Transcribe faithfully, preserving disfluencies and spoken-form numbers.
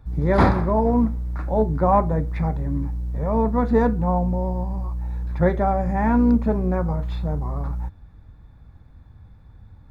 Here I'm going, oh God, they've shot him. The old was hid no more. Traitor hand to never sever.